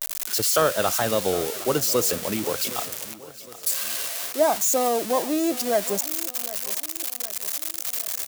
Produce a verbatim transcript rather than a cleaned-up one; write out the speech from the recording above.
to start at a high level, what is Listen? What are you working on? Yeah, so what we do at Listen